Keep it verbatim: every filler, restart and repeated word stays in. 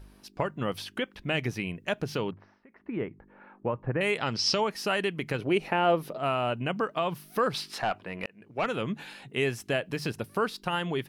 Partner of Script Magazine, episode sixty-eight. Well, today I'm so excited because we have a number of firsts happening. One of them is that this is the first time we've